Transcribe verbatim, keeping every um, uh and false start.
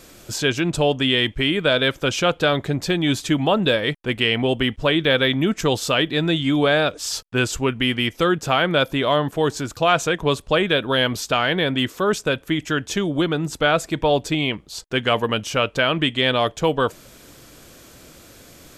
Decision told the A P that if the shutdown continues to Monday, the game will be played at a neutral site in the U S. This would be the third time that the Armed Forces Classic was played at Ramstein and the first that featured two women's basketball teams. The government shutdown began October